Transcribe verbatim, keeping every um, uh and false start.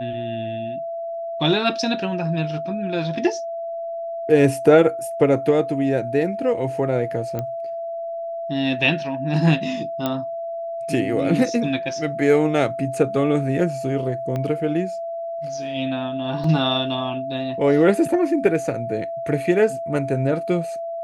Mm, ¿cuál es la opción de preguntas? ¿Me respondes? ¿Me las repites? ¿Estar para toda tu vida dentro o fuera de casa? Eh, dentro. No, Sí, igual. mm, es una casa. Me pido una pizza todos los días y soy recontra feliz. Sí, no, no, no, no. eh, O igual esta está más interesante. ¿Prefieres mantener tus